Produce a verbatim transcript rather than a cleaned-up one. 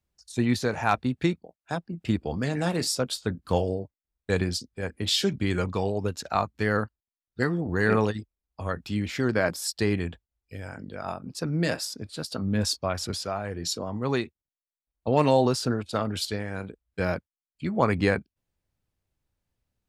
So you said happy people, happy people, man, that is such the goal that is, that it should be the goal that's out there. Very rarely or do you hear that stated? And um, it's a miss. It's just a miss by society. So I'm really, I want all listeners to understand that if you want to get